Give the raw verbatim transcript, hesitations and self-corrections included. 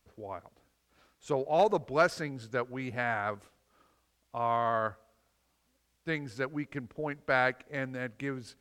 It's wild. So all the blessings that we have are things that we can point back, and that gives